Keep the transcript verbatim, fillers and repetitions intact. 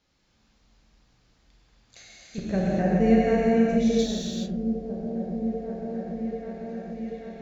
И когда ты это видишь,